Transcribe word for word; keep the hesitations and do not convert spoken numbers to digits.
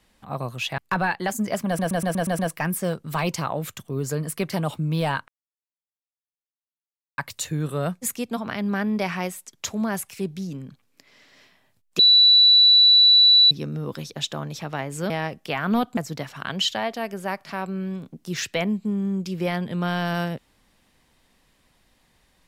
eure Recherche. Aber lass uns erstmal das, das, das, das, das Ganze weiter aufdröseln. Es gibt ja noch mehr Akteure. Es geht noch um einen Mann, der heißt Thomas Grebin. Möhrig, erstaunlicherweise. Der Gernot, also der Veranstalter, gesagt haben, die Spenden, die wären immer